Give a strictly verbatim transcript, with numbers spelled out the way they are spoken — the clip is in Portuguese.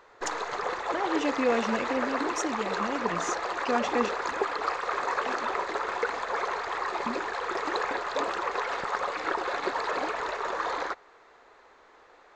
Não, a gente já criou as regras, mas vamos seguir as regras, porque eu acho que as...